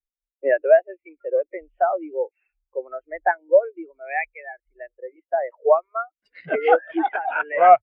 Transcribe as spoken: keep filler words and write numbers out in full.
Mira, te voy a ser sincero, he pensado, digo, como nos metan gol, digo, me voy a quedar sin la entrevista de Juanma, que yo escuchándole